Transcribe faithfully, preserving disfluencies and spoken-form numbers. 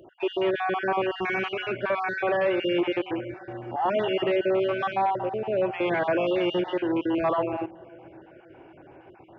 أنعمت عليهم غير المغضوب عليهم ولا